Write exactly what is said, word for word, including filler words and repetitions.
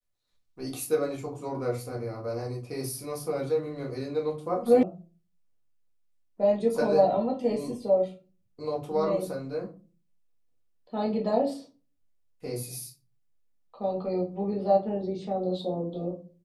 Ve ikisi de bence çok zor dersler ya. Ben hani tesisi nasıl vereceğim bilmiyorum. Elinde not var mı Böyle senin? bence kolay Sende ama tesis n- zor. not var mı Ne? sende? Hangi ders? Tesis. Kanka yok. Bugün zaten Zişan da sordu.